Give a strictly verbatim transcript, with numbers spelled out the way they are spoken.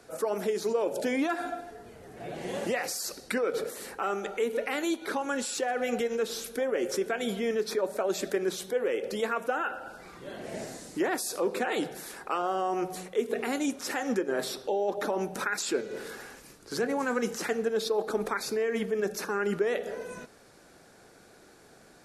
From his love, do you? Yes, good. Um, if any common sharing in the Spirit, if any unity or fellowship in the Spirit, do you have that? Yes. Yes, okay. Um, if any tenderness or compassion. Does anyone have any tenderness or compassion here, even a tiny bit?